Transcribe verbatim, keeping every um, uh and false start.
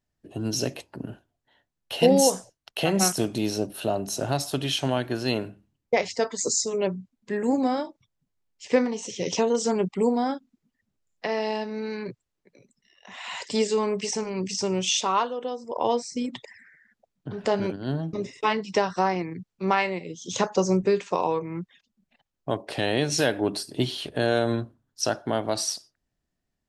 Insekten. Oh, Kennst, aha. kennst du diese Pflanze? Hast du die schon mal gesehen? Ja, ich glaube, das ist so eine Blume. Ich bin mir nicht sicher. Ich glaube, das ist so eine Blume, ähm, die so ein, wie so ein, wie so eine Schale oder so aussieht. Und dann, Mhm. dann fallen die da rein, meine ich. Ich habe da so ein Bild vor Augen. Okay, sehr gut. Ich ähm, sag mal was.